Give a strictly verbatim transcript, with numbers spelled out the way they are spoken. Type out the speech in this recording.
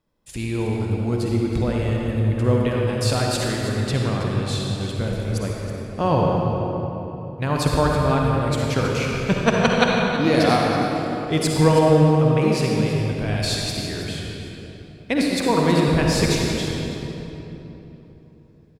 field and the woods that he would play in, and then we drove down that side street where the Timrod is, and there's Beth, and he's like, oh, now it's a parking lot and an extra church. Yeah. It's grown amazingly in the past sixty years. And it's, it's grown amazingly in the past six years.